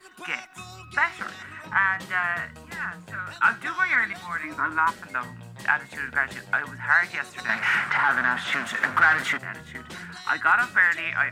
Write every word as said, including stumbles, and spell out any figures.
gets better. And uh, yeah, so I'll do my early mornings. I'm laughing though. Attitude of gratitude. It was hard yesterday to have an attitude, a gratitude attitude. I got up early. I